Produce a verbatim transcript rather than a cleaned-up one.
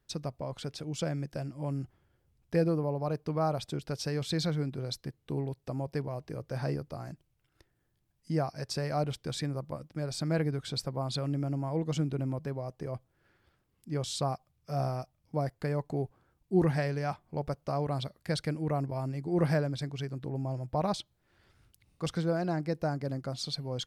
tapauksessa, että se useimmiten on tietyllä tavalla valittu väärästä syystä, että se ei ole sisäsyntyisesti tullutta motivaatio tehdä jotain. Ja että se ei aidosti ole siinä tapa- mielessä merkityksestä, vaan se on nimenomaan ulkosyntyinen motivaatio, jossa ää, vaikka joku urheilija lopettaa uransa kesken uran vaan niin kuin urheilemisen, kun siitä on tullut maailman paras, koska sillä ei ole enää ketään, kenen kanssa se voisi